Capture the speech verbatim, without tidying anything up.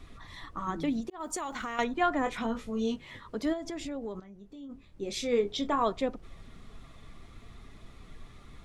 啊，就一定要叫他呀，一定要给他传福音。我觉得就是我们一定也是知道这